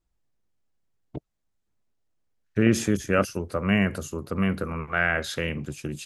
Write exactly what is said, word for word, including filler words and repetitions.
Sì, sì, sì, assolutamente, assolutamente non è semplice,